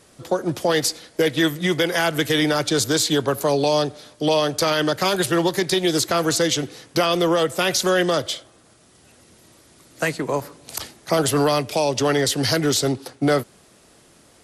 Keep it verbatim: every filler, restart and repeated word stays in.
Important points that you've you've been advocating not just this year, but for a long, long time. Uh, Congressman, we'll continue this conversation down the road. Thanks very much. Thank you, Wolf. Congressman Ron Paul joining us from Henderson, Nevada.